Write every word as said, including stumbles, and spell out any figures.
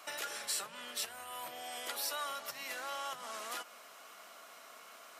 समझाऊं साथिया।